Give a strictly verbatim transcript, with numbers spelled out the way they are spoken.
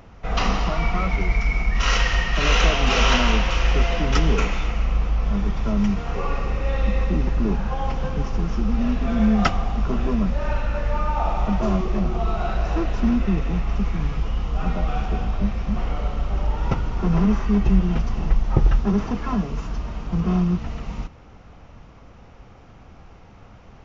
Time passes, and I thought about another fifteen years. I become completely blue. I still see the light in me, a good woman. A bad end. Such maybe rectified. A bad thing, when I received your letter, I was surprised, and then